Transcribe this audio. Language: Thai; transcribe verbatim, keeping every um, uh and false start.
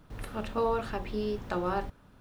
ขอโทษค่ะพี่แต่ว่า